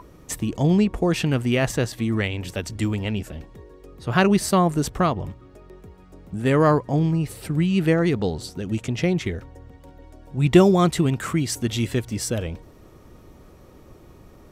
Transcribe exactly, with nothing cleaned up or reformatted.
It's the only portion of the S S V range that's doing anything. So how do we solve this problem? There are only three variables that we can change here. We don't want to increase the G fifty setting.